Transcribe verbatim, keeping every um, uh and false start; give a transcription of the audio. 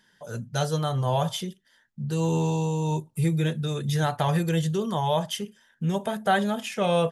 da Zona Norte do Rio Grande do, de Natal, Rio Grande do Norte, no Partage Norte Shopping.